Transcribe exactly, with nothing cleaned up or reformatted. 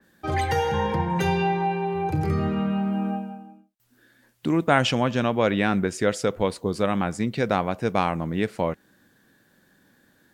درود بر شما جناب آریان، بسیار سپاسگزارم از این که دعوت برنامه فارسی